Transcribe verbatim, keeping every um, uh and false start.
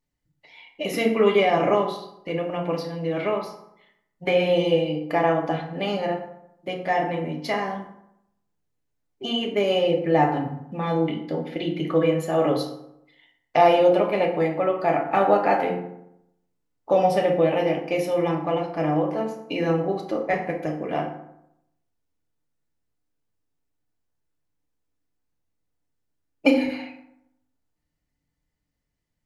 Eso incluye arroz, tiene una porción de arroz, de caraotas negras, de carne mechada y de plátano madurito, fritico, bien sabroso. Hay otro que le pueden colocar aguacate, como se le puede rallar queso blanco a las caraotas y da un gusto espectacular.